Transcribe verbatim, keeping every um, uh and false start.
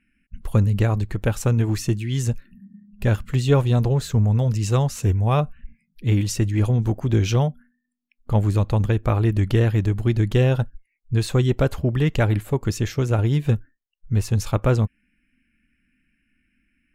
Prenez garde que personne ne vous séduise, car plusieurs viendront sous mon nom disant « C'est moi », et ils séduiront beaucoup de gens. Quand vous entendrez parler de guerre et de bruit de guerre, ne soyez pas troublés car il faut que ces choses arrivent, mais ce ne sera pas encore.